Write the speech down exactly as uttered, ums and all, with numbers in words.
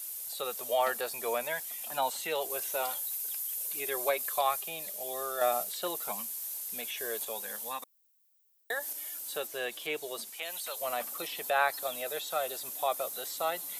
so that the water doesn't go in there, and I'll seal it with uh, either white caulking or uh, silicone to make sure it's all there. We'll have it here so that the cable is pinned, so that when I push it back on the other side, it doesn't pop out this side.